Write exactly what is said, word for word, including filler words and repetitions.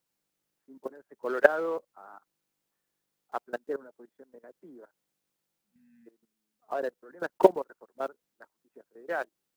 sin ponerse colorado, a, a plantear una posición negativa. Eh, ahora, el problema es cómo reformar la justicia federal.